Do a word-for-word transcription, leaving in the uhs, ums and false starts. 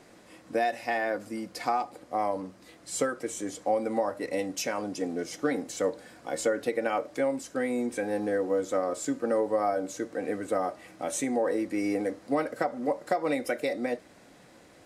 that have the top um, surfaces on the market and challenging the screens. So I started taking out film screens, and then there was uh, Supernova and Super, and it was uh, uh, Seymour A V, and one a couple a couple names I can't mention.